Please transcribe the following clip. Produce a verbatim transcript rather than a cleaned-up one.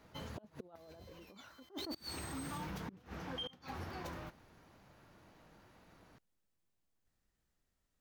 Estás tú ahora, te digo. No.